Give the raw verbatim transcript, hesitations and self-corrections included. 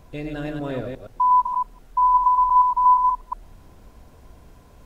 N nine Y O.